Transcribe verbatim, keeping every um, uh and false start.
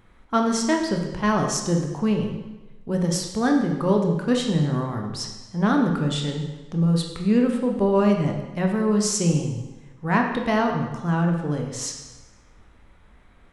On the steps of the palace stood the queen, with a splendid golden cushion in her arms, and on the cushion the most beautiful boy that ever was seen, wrapped about in a cloud of lace.